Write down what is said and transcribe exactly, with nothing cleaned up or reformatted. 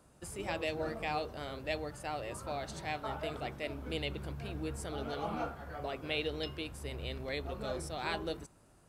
To see how that work out, um, that works out as far as traveling, things like that, and being able to compete with some of the women who like made Olympics and, and were able to go. So I'd love to